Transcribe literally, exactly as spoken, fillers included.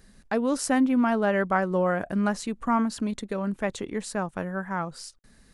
I will send you my letter by Laura unless you promise me to go and fetch it yourself at her house.